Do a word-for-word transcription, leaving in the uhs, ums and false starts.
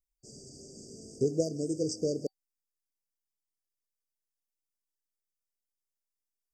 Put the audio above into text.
एक बार medical store पर